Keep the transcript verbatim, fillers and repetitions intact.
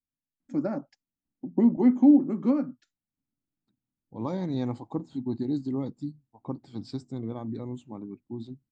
for that. we're, we're cool, we're good. والله يعني انا فكرت في جوتيريز دلوقتي، فكرت في السيستم اللي بيلعب بيه الونسو مع ليفركوزن.